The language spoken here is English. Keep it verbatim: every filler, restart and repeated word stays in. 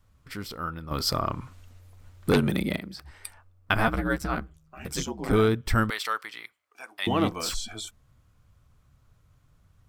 to earn in those um those mini games. I'm having a great time. I'm it's so a good turn-based R P G. That one of us has